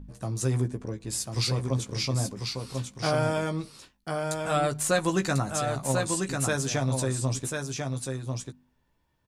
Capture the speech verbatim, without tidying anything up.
там заявити про якісь про що, про, про що небудь. Про що, про що е, е, це велика нація. Це велика нація. Це звичайно, це знову ж таки, це звичайно, це знову ж таки